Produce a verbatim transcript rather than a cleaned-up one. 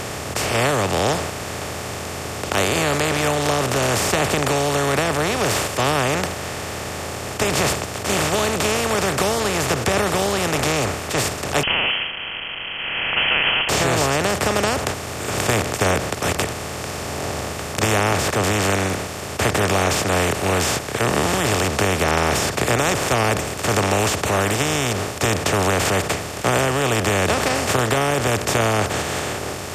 terrible. I, you know, maybe you don't love the second goal or whatever. He was fine. They just need one game where their goalie is the better goalie in the game. Just, I... Carolina coming up? I think that, like, the ask of even Pickard last night was a really big ask. And I thought, for the most part, he did terrific. I really did. Okay. For a guy that... Uh,